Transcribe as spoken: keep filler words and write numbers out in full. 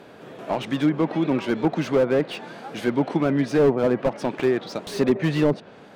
Alors je bidouille beaucoup, donc je vais beaucoup jouer avec, je vais beaucoup m'amuser à ouvrir les portes sans clé et tout ça. C'est les plus identiques.